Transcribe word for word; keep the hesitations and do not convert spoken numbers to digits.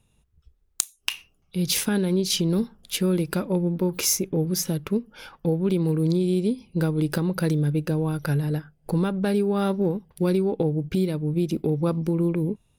Ekifaananyi kino kyoleka obubookisi obusatu obuli mu lunyiriri nga buli kamu kali mabega w'akalala. Ku mabbali waabwo waliwo obupiira bubiri obwa bbululu